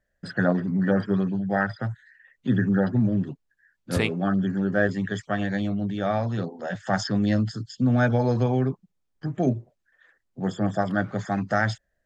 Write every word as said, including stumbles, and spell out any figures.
se calhar, o melhor jogador do Barça e dos melhores do mundo. Sim. O ano de dois mil e dez em que a Espanha ganha o Mundial, ele é facilmente, se não é bola de ouro, por pouco. O Barcelona faz uma época fantástica,